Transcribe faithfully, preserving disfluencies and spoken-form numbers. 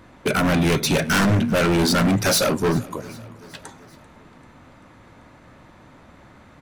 به عملیاتی امن بر روی زمین تصور میکنیم.